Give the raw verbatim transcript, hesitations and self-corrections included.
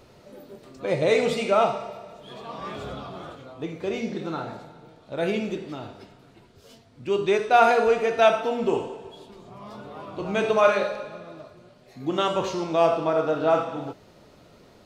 है ही उसी का, लेकिन करीम कितना है, रहीम कितना है। जो देता है वही कहता है अब तुम दो तो मैं तुम्हारे गुनाह बख्शूंगा, तुम्हारे दर्जात को